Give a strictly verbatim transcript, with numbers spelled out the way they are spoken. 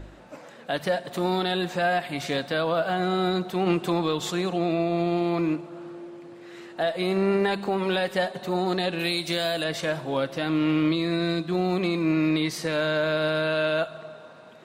أتأتون الفاحشة وأنتم تبصرون أئنكم لتأتون الرجال شهوة من دون النساء